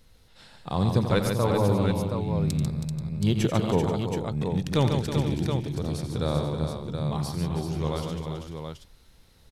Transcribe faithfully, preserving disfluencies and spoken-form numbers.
A oni tam predstavovali niečo ako nitkanu, ktorá sa teda masívne používala ešte.